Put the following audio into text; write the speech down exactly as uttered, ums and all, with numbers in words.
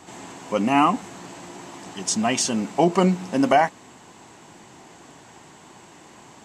But now it's nice and open in the back.